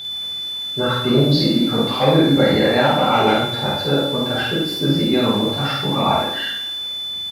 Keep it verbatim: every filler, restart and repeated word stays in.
Nachdem sie die Kontrolle über ihr Erbe erlangt hatte, unterstützte sie ihre Mutter sporadisch.